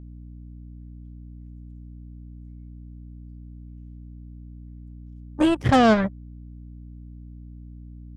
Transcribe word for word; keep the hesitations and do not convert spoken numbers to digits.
นี่เธอ